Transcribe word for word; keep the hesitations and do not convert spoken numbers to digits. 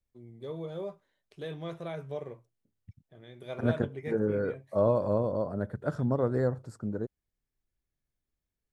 الجو هوا، تلاقي المايه طلعت بره. يعني انا اتغرقنا كانت قبل كده كتير اه يعني. اه اه انا كانت اخر مره ليا رحت اسكندريه